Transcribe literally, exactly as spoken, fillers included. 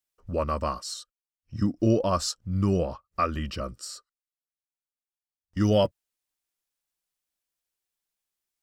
one of us. You owe us no allegiance. You are